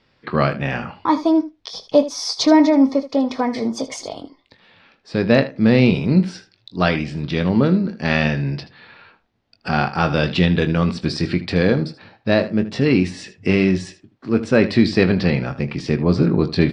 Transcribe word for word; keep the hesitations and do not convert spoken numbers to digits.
right now? I think it's two hundred fifteen, two hundred sixteen. So that means, ladies and gentlemen, and uh, other gender non-specific terms, that Matisse is, let's say, two seventeen, I think you said, was it? Or two